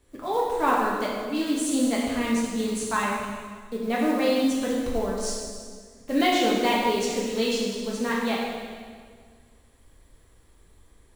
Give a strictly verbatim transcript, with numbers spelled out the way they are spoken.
An old proverb that really seems at times to be inspired. It never rains, but it pours. The measure of that day's tribulations was not yet